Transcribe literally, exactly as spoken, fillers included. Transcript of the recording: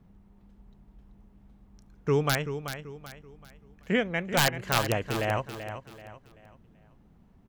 รู้ไหมรู้ไหมรู้ไหมรู้ไหมเรื่องนั้นกลายเป็นข่าวใหญ่ไปแล้ว